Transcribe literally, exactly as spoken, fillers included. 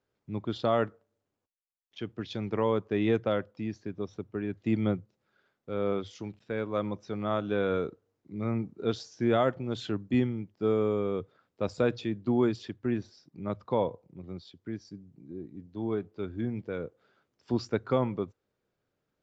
nuk është art që përqendrohet te jeta e artistit ose për jetimet uh, shumë të thella emocionale, në, është si art në shërbim të, të asaj që i duhet Shqipërisë në atë kohë. Do të thënë Shqipërisë i, i duhet të hynte, të fuste këmbët.